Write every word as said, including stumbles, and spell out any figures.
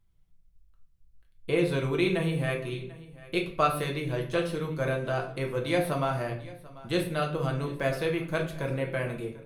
ਇਹ ਜ਼ਰੂਰੀ ਨਹੀਂ ਹੈ ਕਿ ਇੱਕ ਪਾਸੇ ਦੀ ਹਲਚਲ ਸ਼ੁਰੂ ਕਰਨ ਦਾ ਇਹ ਵਧੀਆ ਸਮਾਂ ਹੈ, ਜਿਸ ਨਾਲ ਤੁਹਾਨੂੰ ਪੈਸੇ ਵੀ ਖਰਚ ਕਰਨੇ ਪੈਣਗੇ।